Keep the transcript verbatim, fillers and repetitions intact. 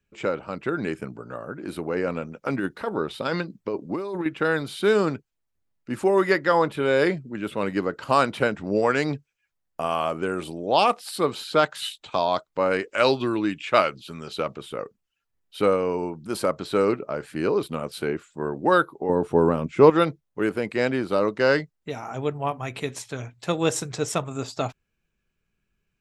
Chud Hunter, Nathan Bernard, is away on an undercover assignment, but will return soon. Before we get going today, we just want to give a content warning. Uh, there's lots of sex talk by elderly chuds in this episode. So this episode, I feel, is not safe for work or for around children. What do you think, Andy? Is that okay? Yeah, I wouldn't want my kids to, to listen to some of this stuff.